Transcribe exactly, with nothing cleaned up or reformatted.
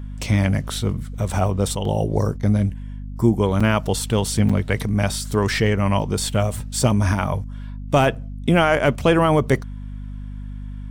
mechanics of, of how this will all work. And then Google and Apple still seem like they can mess, throw shade on all this stuff somehow. But, you know, I, I played around with Bitcoin.